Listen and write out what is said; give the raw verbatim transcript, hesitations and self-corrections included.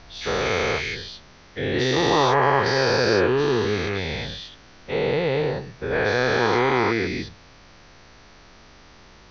structures is and that